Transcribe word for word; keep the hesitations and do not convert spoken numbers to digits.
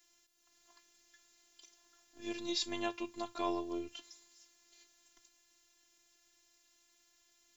Вернись, меня тут накалывают.